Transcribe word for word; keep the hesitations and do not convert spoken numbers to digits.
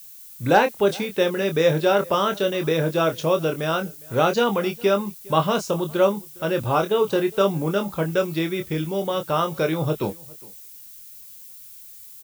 Black પછી તેમણે બે હજાર પાંચ અને બે હજાર છ દરમિયાન રાજામણિક્યમ, મહાસમુદ્રમ અને ભાર્ગવચરિતમ્ મૂનમ ખંડમ જેવી ફિલ્મોમાં કામ કર્યું હતું.